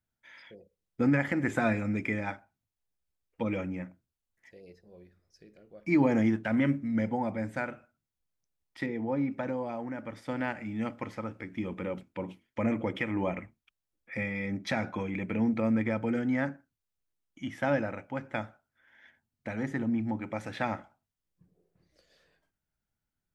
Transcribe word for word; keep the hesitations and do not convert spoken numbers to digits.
Sí, donde la gente sabe dónde queda Polonia. sí, es obvio, sí, tal cual. Y bueno, y también me pongo a pensar, che, voy y paro a una persona, y no es por ser despectivo, pero por poner cualquier lugar, eh, en Chaco, y le pregunto dónde queda Polonia, y sabe la respuesta, tal vez es lo mismo que pasa allá.